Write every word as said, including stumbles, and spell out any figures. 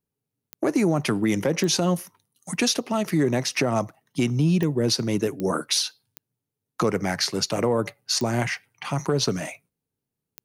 Whether you want to reinvent yourself or just apply for your next job, you need a resume that works. Go to maxlist.org slash top resume.